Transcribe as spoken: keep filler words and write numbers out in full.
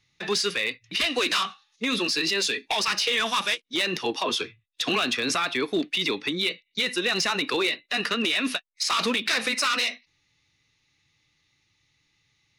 不施肥，一片鬼汤。六种神仙水，爆杀千元化肥，烟头泡水，虫卵全杀绝户，啤酒喷液，椰子亮虾你狗眼，蛋壳粘粉，沙土里盖飞炸裂。